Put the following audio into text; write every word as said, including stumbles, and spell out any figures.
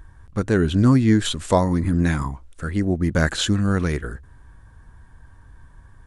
But there is no use of following him now, for he will be back sooner or later.